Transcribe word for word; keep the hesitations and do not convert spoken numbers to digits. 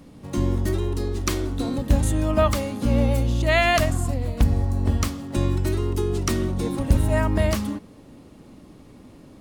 Ton moteur sur l'oreiller, j'ai laissé. Et voulu fermer tout.